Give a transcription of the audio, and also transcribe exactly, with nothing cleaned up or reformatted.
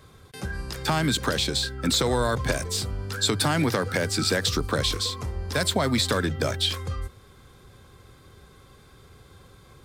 Time is precious, and so are our pets. So time with our pets is extra precious. That's why we started Dutch.